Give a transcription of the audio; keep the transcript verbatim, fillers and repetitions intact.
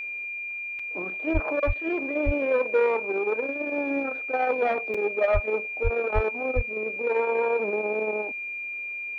Утихоши бедовурышка, я тебя шибко музыгону.